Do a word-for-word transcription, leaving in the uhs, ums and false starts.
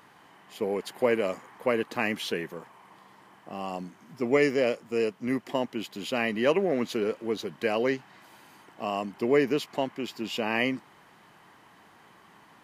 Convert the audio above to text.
So it's quite a quite a time saver. Um, the way that the new pump is designed, the other one was a, was a deli. Um, the way this pump is designed,